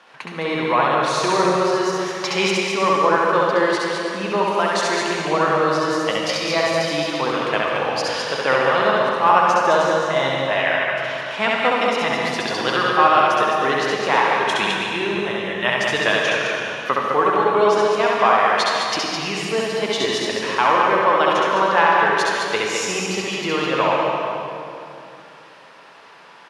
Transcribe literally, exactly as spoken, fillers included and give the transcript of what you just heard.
Made Rhino sewer hoses, Tasty Pure water filters, EvoFlex drinking water hoses, and T S T toilet chemicals. But their lineup of products doesn't end there. Camco continues to deliver products that bridge the gap between you and your next adventure. From portable grills and campfires to ease-lift hitches and power grip electrical adapters, they seem to be doing it all.